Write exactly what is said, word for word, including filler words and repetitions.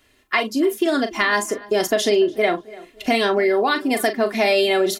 I do feel in the past, you know, especially, you know, depending on where you're walking, it's like, okay, you know, we just